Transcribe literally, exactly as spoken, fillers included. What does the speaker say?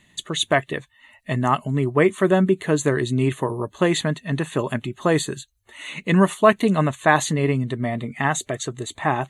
perspective, and not only wait for them because there is need for a replacement and to fill empty places. In reflecting on the fascinating and demanding aspects of this path,